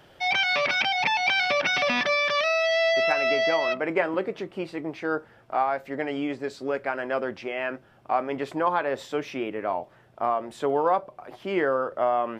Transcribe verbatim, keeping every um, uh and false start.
to kind of get going. But again, look at your key signature uh, if you're going to use this lick on another jam, um, and just know how to associate it all. Um, so we're up here, um,